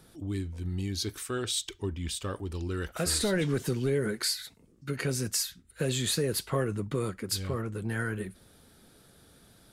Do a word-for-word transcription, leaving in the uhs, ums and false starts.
with the music first, or do you start with the lyric first? I started with the lyrics because it's, as you say, it's part of the book. It's yeah. part of the narrative.